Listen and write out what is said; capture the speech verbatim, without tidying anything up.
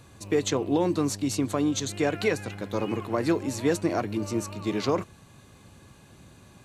обеспечил Лондонский симфонический оркестр, которым руководил известный аргентинский дирижер